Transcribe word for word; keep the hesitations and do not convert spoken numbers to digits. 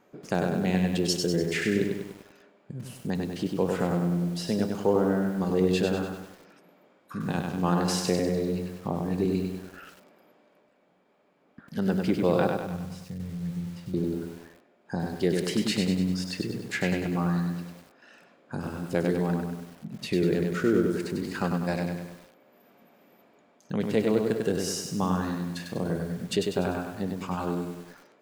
that manages the retreat. We have many people from Singapore, Malaysia, at the monastery already. And the people at the monastery to uh, give teachings, to train the mind uh, of everyone to improve, to become better. And we take a look at this mind, or citta in Pali,